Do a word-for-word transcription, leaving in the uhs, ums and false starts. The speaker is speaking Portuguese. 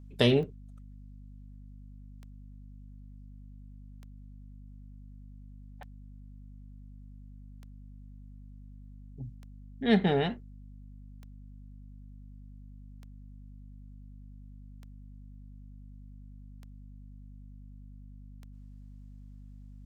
tem. Uhum.